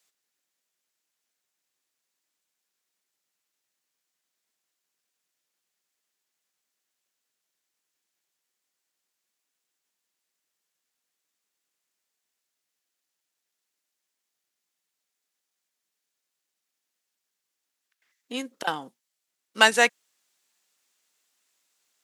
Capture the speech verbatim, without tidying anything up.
Então, mas é